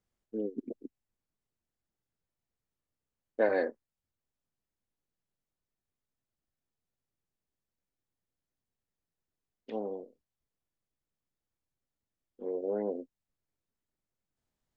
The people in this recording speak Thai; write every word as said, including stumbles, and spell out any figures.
อืมใช่อืมอืม